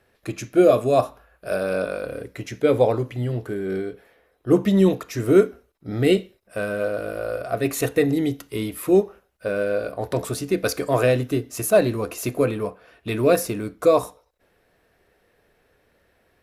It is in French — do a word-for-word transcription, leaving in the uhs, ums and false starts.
que tu peux avoir, euh, que tu peux avoir l'opinion que, l'opinion que tu veux, mais euh, avec certaines limites. Et il faut, euh, en tant que société, parce qu'en réalité, c'est ça les lois. C'est quoi les lois? Les lois, c'est le corps